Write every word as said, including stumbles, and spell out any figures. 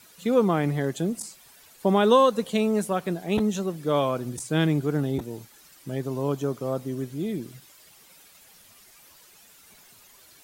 You are my inheritance. For my lord the king is like an angel of God in discerning good and evil. May the Lord your God be with you.